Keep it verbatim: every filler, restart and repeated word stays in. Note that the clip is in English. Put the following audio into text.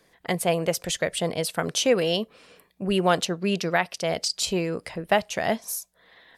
and saying this prescription is from Chewy, we want to redirect it to Covetrus,